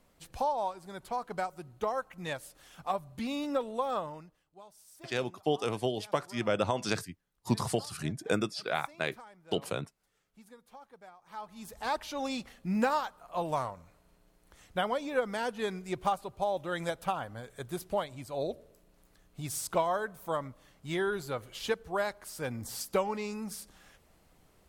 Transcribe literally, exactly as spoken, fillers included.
Paul is going to talk about the darkness of being alone. Hij is helemaal kapot en vervolgens pakt hij je bij de hand en zegt hij: goed gevochten, vriend. En dat is, ja, nee, top vent. He's going to talk about how he's actually not alone. Now I want you to imagine the Apostle Paul during that time. At this point, he's old. He's scarred from years of shipwrecks and stonings.